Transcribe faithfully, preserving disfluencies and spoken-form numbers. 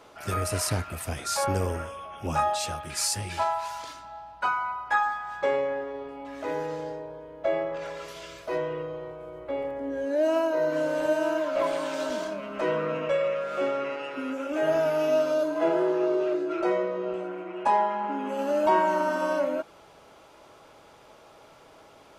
There is a sacrifice, no one shall be saved.